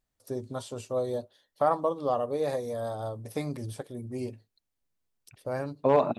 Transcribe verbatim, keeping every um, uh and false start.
تتمشى شوية. فعلا برضو العربية هي بتنجز بشكل كبير، فاهم؟ اه